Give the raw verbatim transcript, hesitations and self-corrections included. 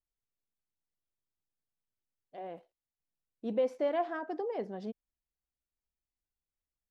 É. E besteira é rápido mesmo. A gente